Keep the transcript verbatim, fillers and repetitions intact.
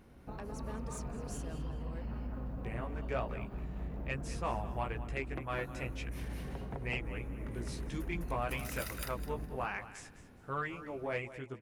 I was bound to suppose so, my lord. Down the gully, and saw what had taken my attention, namely, the stooping bodies of a couple of blacks hurrying away through the